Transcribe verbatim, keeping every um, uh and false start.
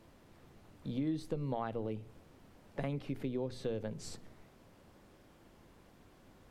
Use them mightily. Thank you for your servants.